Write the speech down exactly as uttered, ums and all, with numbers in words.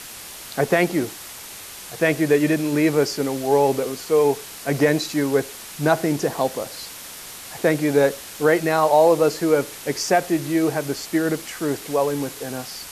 I thank you. I thank you that you didn't leave us in a world that was so against you with nothing to help us. I thank you that right now all of us who have accepted you have the Spirit of truth dwelling within us.